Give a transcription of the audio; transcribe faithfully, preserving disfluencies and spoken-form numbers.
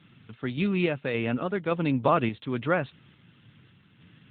for UEFA and other governing bodies to address